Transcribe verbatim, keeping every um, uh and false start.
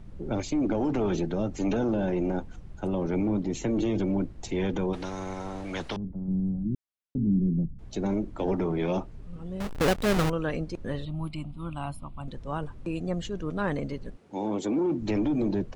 Sing go to the Tindala in a hello remote, the same J remote here, the method Chidan go to you. Lapton Nola in remote in two last of under dollar. In Yam should do nine in it. Oh, the mood didn't do it.